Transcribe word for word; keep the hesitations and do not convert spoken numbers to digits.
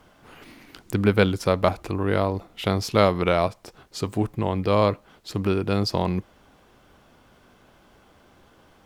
Det blir väldigt så här Battle Royale-känsla över det, att så fort någon dör så blir det en sån